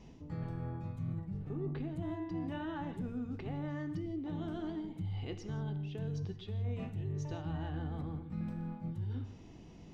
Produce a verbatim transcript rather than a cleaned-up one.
Who can deny, who can deny, it's not just a change in style.